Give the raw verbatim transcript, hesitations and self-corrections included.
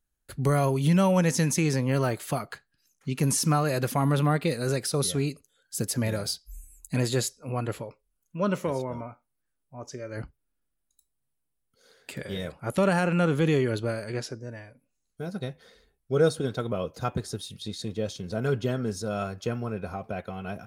bro, you know when it's in season, you're like, fuck. You can smell it at the farmer's market. It's like so yeah. sweet. It's the tomatoes. And it's just wonderful. Wonderful That's aroma fun. altogether. Okay. Yeah. I thought I had another video of yours, but I guess I didn't. That's okay. What else are we going to talk about? Topics of su- suggestions. I know Jem is uh, Jem wanted to hop back on. I